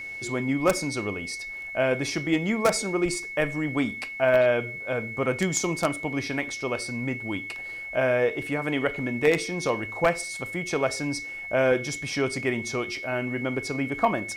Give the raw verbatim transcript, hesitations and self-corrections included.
is when new lessons are released. Uh, there should be a new lesson released every week, uh, uh, but I do sometimes publish an extra lesson midweek. Uh, if you have any recommendations or requests for future lessons, uh, just be sure to get in touch and remember to leave a comment.